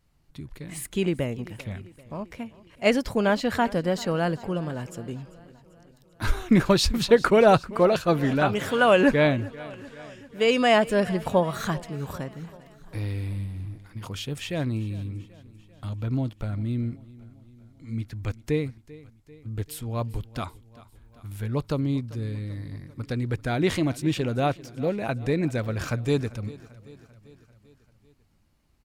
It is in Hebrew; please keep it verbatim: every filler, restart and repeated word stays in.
סקילי בנג. כן. אוקיי. איזו תכונה שלך אתה יודע שעולה לכולם על העצבים? אני חושב שכל החבילה. המכלול. כן. ואם היה צריך לבחור אחת מיוחדת? אני חושב שאני הרבה מאוד פעמים מתבטא בצורה בוטה. ולא תמיד, זאת אומרת, אני בתהליך עם עצמי של לדעת, לא לעדן את זה, אבל לחדד את,